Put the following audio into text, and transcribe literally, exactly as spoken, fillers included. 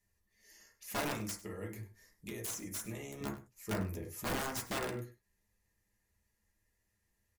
Flemingsburg gets its name from the Flemingsburg